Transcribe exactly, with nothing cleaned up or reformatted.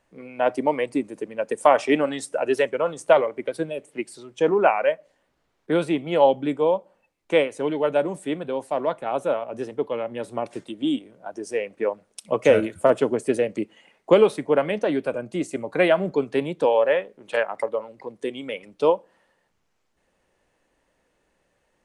in altri momenti in determinate fasce. Io non inst- ad esempio non installo l'applicazione Netflix sul cellulare, così mi obbligo che se voglio guardare un film devo farlo a casa, ad esempio con la mia Smart T V, ad esempio. Ok, certo. Faccio questi esempi. Quello sicuramente aiuta tantissimo. Creiamo un contenitore, cioè, ah, pardon, un contenimento